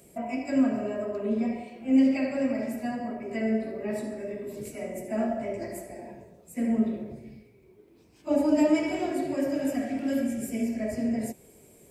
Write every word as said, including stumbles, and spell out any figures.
Héctor Maldonado Bonilla, en el cargo de magistrado propietario del Tribunal Superior de Justicia del Estado de Tlaxcala. Segundo, con fundamento en lo dispuesto en los artículos dieciséis, fracción tercera,